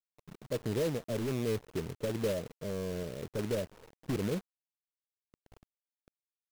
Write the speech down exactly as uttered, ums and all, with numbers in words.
так называемая арендная схема, когда, э, когда фирма